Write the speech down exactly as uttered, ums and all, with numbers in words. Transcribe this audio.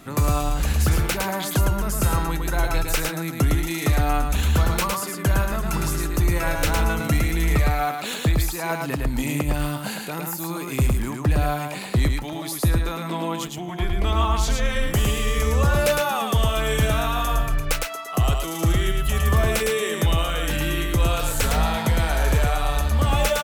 Сверкаешь, словно самый драгоценный бриллиант. Поймал себя на мысли, ты одна на миллиард. Ты вся для меня, танцуй и влюбляй. И пусть эта ночь будет нашей, милая моя. От улыбки твоей мои глаза горят. Моя